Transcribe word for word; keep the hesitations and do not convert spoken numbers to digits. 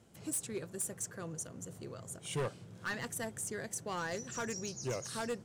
history of the sex chromosomes, if you will. So sure. I'm X X, you're X Y. How did we? Yes. How did